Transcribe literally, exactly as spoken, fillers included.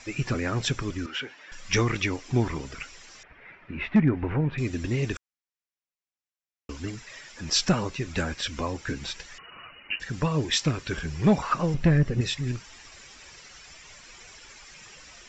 de Italiaanse producer Giorgio Moroder. Die studio bevond zich in de benedenverdieping, een staaltje Duitse bouwkunst. Het gebouw staat er nog altijd en is nu